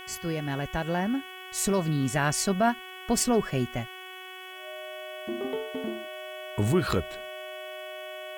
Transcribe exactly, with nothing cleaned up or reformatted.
Cestujeme letadlem, slovní zásoba, poslouchejte. Выход.